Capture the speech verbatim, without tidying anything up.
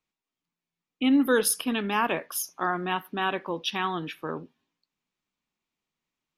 Inverse kinematics are a mathematical challenge for